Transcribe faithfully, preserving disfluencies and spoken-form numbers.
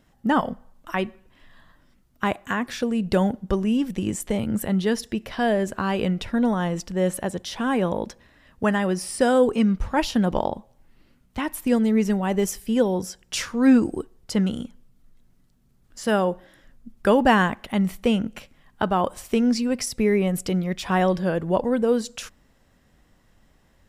No, I I actually don't believe these things. And just because I internalized this as a child when I was so impressionable, that's the only reason why this feels true to me. So go back and think about things you experienced in your childhood. What were those tr-